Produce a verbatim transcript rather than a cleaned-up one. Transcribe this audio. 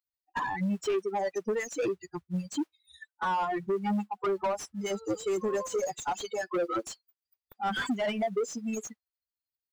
আর নিচে এই যে ভাড়াটা ধরে আছে এইটা কাপড় নিয়েছি। আর দুনিয়ামি কাপড়ের গজ সে ধরে আছে একশো আশি টাকা করে গজ। জানি না বেশি নিয়েছে